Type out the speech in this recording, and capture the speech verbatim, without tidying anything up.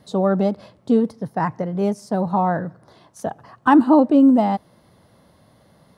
absorb it due to the fact that it is so hard. So I'm hoping that